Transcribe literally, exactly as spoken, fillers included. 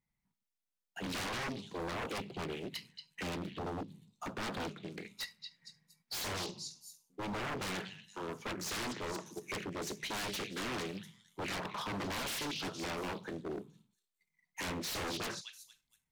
a yard without opening it and one about opening it. So we know that, uh, for example, if it was a pH of nine, we have a combination of yellow and blue. And so what